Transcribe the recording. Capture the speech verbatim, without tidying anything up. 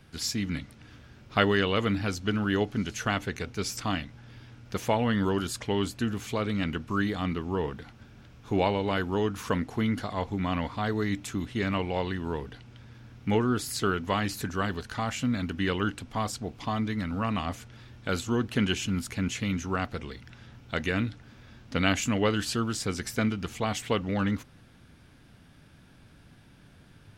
this evening. Highway eleven has been reopened to traffic at this time. The following road is closed due to flooding and debris on the road. Hualalai Road from Queen Ka'ahumanu Highway to Hienolali Road. Motorists are advised to drive with caution and to be alert to possible ponding and runoff as road conditions can change rapidly. Again, the National Weather Service has extended the flash flood warning